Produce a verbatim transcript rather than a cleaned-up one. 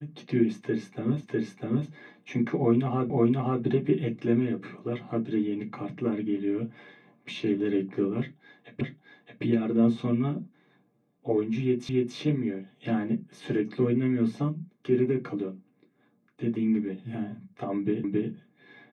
gidiyor ister istemez, ister istemez. Çünkü oyuna, oyuna habire bir ekleme yapıyorlar. Habire yeni kartlar geliyor. Bir şeyler ekliyorlar. Bir yerden sonra oyuncu yetiş yetişemiyor. Yani sürekli oynamıyorsan geride kalıyorsun. Dediğin gibi yani tam bir, bir